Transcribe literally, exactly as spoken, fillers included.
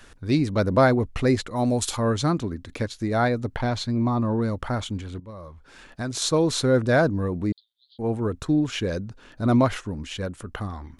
These, by the by, were placed almost horizontally to catch the eye of the passing monorail passengers above, and so served admirably over a tool shed and a mushroom shed for Tom.